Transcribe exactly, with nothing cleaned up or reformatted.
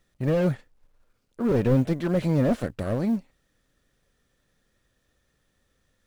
You know, I really don't think you're making an effort, darling.